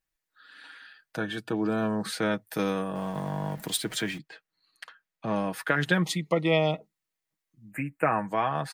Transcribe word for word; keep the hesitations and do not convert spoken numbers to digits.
Takže to budeme muset uh, prostě přežít. Uh, v každém případě vítám vás